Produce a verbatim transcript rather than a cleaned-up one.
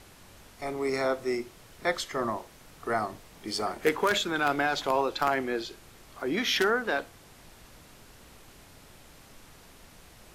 and we have the external ground design. A question that I'm asked all the time is, are you sure that